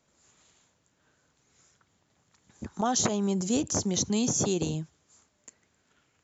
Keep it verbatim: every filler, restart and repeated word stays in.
маша и медведь смешные серии